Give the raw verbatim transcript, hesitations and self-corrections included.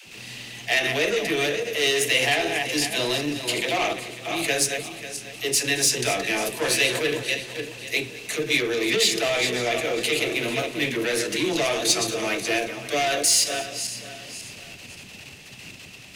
And the way they do it is they have this villain kick a dog because it's an innocent dog. Now, of course, they could it could be a really vicious dog, and they're like, oh, kick it, you know, maybe a Resident Evil dog or something like that. But